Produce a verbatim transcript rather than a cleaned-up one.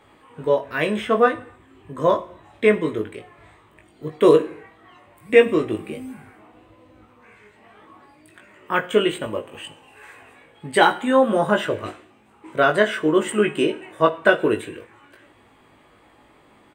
গ আইনসভায়, ঘ টেম্পল দুর্গে। উত্তর টেম্পল দুর্গে। আটচল্লিশ নম্বর প্রশ্ন, জাতীয় মহাসভা রাজা ষোড়শ লুইকে হত্যা করেছিল।